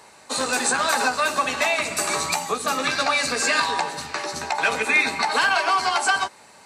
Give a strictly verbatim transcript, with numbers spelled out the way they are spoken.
Los organizadores de todo el comité, un saludito muy especial. Claro que sí. Claro, vamos avanzando.